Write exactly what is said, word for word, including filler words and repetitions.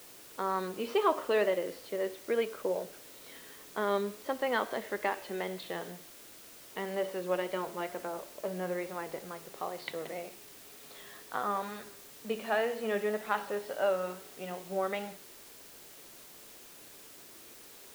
Um, you see how clear that is too. That's really cool. Um, something else I forgot to mention, and this is what I don't like about, another reason why I didn't like the polysorbate. Um, because, you know, during the process of, you know, warming